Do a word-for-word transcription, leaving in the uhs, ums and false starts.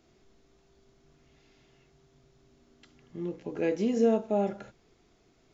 ну погоди зоопарк